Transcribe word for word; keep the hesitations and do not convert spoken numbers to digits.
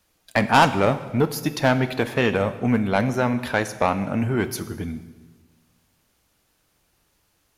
Ein Adler nutzt die Thermik der Felder, um in langsamen Kreisbahnen an Höhe zu gewinnen.